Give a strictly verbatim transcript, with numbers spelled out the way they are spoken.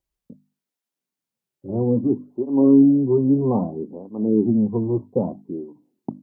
There was a shimmering green light emanating from the statue.